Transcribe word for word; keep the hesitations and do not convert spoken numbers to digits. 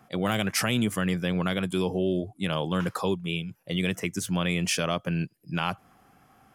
and we're not going to train you for anything. We're not going to do the whole, you know, learn to code meme, and you're going to take this money and shut up and not